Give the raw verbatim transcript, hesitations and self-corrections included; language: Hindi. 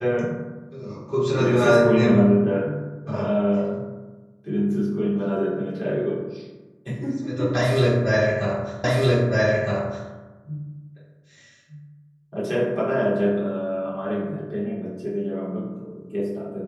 खूबसूरत प्रिंसेस बना देते क्वीन हैं। बना देता है। हाँ। हाँ, प्रिंसेस क्वीन बना देते हैं बेचारे को। इसमें तो टाइम लगता है, हाँ, टाइम लगता है, हाँ। अच्छा, पता है जब अ, हमारे घर पे नहीं बच्चे थे, जब हम लोग तो गेस्ट आते